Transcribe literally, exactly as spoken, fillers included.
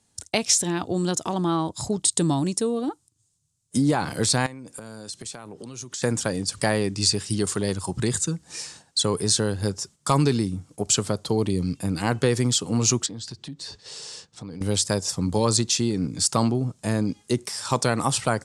extra om dat allemaal goed te monitoren? Ja, er zijn uh, speciale onderzoekscentra in Turkije die zich hier volledig op richten. Zo is er het Kandilli Observatorium en Aardbevingsonderzoeksinstituut van de Universiteit van Boğaziçi in Istanbul. En ik had daar een afspraak